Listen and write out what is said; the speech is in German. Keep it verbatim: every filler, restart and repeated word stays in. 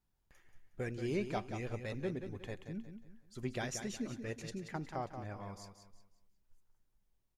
Bernier gab mehrere Bände mit Motetten sowie geistlichen und weltlichen Kantaten heraus.